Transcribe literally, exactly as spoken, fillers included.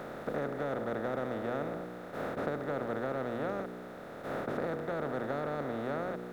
Edgar Vergara Millán, Edgar Vergara Millán, Edgar Vergara Millán.